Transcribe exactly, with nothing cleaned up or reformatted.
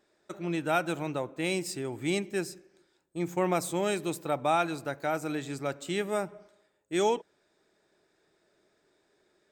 A comunidade rondaltense, ouvintes, informações dos trabalhos da Casa Legislativa e outros